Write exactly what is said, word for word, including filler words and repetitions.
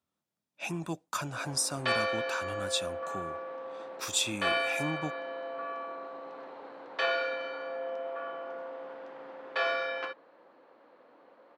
행복한 한 쌍이라고 단언하지 않고 굳이 행복